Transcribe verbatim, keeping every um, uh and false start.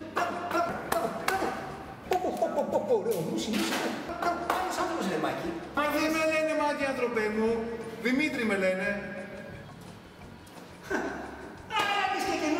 Ωραίο μουσι, μουσι. Άλλος άνθρωπος είναι Μάκη. Μα δεν με λένε Μάκη, άνθρωπέ μου. Δημήτρη με λένε. Άρα και καινούργια.